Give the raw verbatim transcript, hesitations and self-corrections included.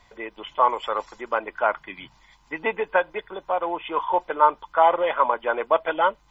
د دوستانو سره په دې باندې کار کوي. د دې د تطبیق لپاره اوس یو ښه پلان پکار دی، همه جانبه پلان